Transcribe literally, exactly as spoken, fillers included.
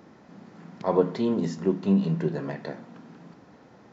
our team is looking into the matter